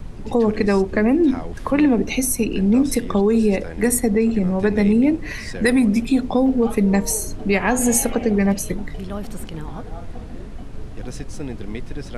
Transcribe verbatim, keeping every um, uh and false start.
قوة كده. وكمان كل ما بتحسي ان انت قوية جسديا وبدنيا ده بيديكي قوة في النفس، بيعزز ثقتك بنفسك.